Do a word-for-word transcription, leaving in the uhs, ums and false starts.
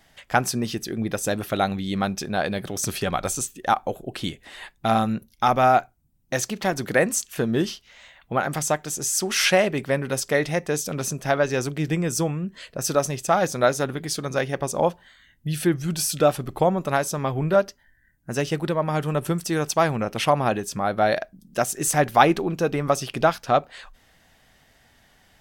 kannst du nicht jetzt irgendwie dasselbe verlangen wie jemand in einer, in einer großen Firma. Das ist ja auch okay. Ähm, aber es gibt halt so Grenzen für mich, wo man einfach sagt, das ist so schäbig, wenn du das Geld hättest und das sind teilweise ja so geringe Summen, dass du das nicht zahlst. Und da ist es halt wirklich so, dann sage ich, hey, pass auf, wie viel würdest du dafür bekommen? Und dann heißt es nochmal hundert. Dann sage ich, ja gut, aber mach halt hundertfünfzig oder zweihundert. Das schauen wir halt jetzt mal, weil das ist halt weit unter dem, was ich gedacht habe.